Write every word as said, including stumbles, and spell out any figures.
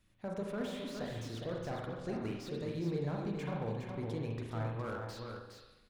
Have the first few sentences worked out completely so that you may not be troubled at the beginning to find words.